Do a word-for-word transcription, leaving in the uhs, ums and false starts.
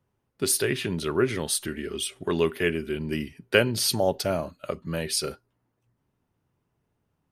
The station's original studios were located in the then small town of Mesa.